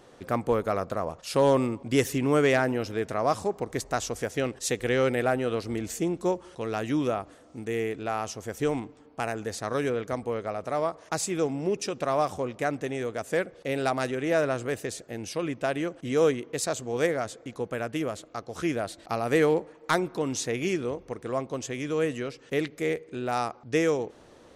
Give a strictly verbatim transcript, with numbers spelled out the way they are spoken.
El campo de Calatrava. Son diecinueve años de trabajo porque esta asociación se creó en el año dos mil cinco con la ayuda de la Asociación para el Desarrollo del Campo de Calatrava. Ha sido mucho trabajo el que han tenido que hacer, en la mayoría de las veces en solitario, y hoy esas bodegas y cooperativas acogidas a la D E O han conseguido, porque lo han conseguido ellos, el que la D E O